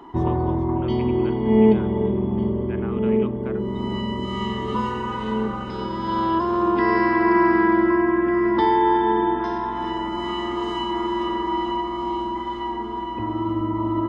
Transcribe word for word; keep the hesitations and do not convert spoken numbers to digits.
Somos, una película argentina ganadora del Oscar.